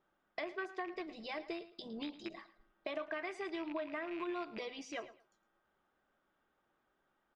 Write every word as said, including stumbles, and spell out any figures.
Es bastante brillante y nítida, pero carece de un buen ángulo de visión.